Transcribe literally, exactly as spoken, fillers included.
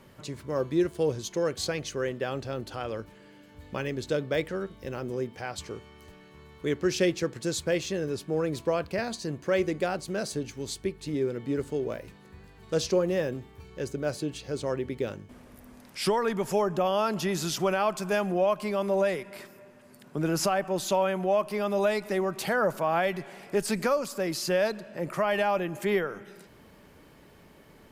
From our beautiful historic sanctuary in downtown Tyler. My name is Doug Baker, and I'm the lead pastor. We appreciate your participation in this morning's broadcast and pray that God's message will speak to you in a beautiful way. Let's join in as the message has already begun. Shortly before dawn, Jesus went out to them walking on the lake. When the disciples saw him walking on the lake, they were terrified. "It's a ghost," they said, and cried out in fear.